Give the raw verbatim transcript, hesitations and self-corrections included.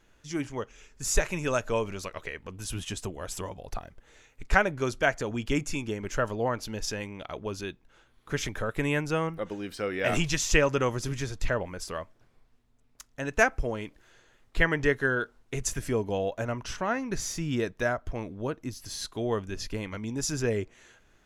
situation where the second he let go of it, it was like, okay, but this was just the worst throw of all time. It kind of goes back to a Week eighteen game with Trevor Lawrence missing. Uh, was it Christian Kirk in the end zone? I believe so, yeah. And he just sailed it over. So it was just a terrible misthrow. And at that point, Cameron Dicker hits the field goal, and I'm trying to see at that point what is the score of this game. I mean, this is a